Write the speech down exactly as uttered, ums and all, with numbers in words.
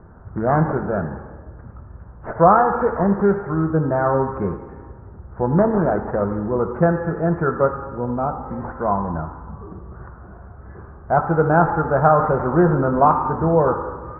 He answered them, "Strive to enter through the narrow gate. For many, I tell you, will attempt to enter, but will not be strong enough. After the master of the house has arisen and locked the door,